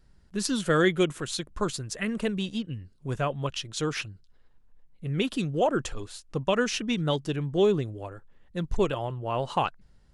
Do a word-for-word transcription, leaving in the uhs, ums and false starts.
This is very good for sick persons and can be eaten without much exertion. In making water toast, the butter should be melted in boiling water and put on while hot.